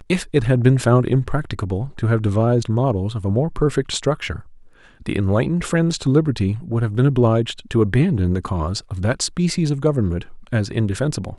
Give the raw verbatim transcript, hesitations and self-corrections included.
If it had been found impracticable to have devised models of a more perfect structure, the enlightened friends to liberty would have been obliged to abandon the cause of that species of government as indefensible.